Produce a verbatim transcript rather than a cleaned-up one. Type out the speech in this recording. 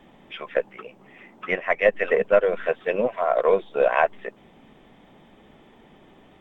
شوف قد ايه دي الحاجات اللي قدروا يخزنوها: رز، عدس،